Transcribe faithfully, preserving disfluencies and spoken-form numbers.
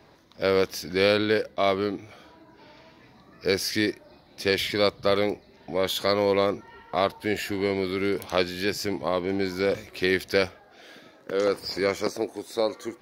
Evet değerli abim, eski teşkilatların başkanı olan Artvin Şube Müdürü Hacı Cesim abimiz de keyifte. Evet, yaşasın kutsal Türk